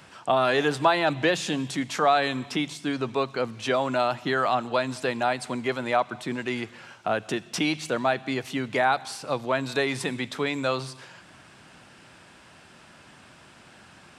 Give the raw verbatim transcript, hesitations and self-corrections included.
Uh, it is my ambition to try and teach through the book of Jonah here on Wednesday nights when given the opportunity uh, to teach. There might be a few gaps of Wednesdays in between those